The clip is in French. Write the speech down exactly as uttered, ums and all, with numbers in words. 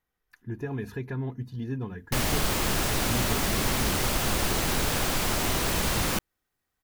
Le terme est fréquemment utilisé dans la culture populaire.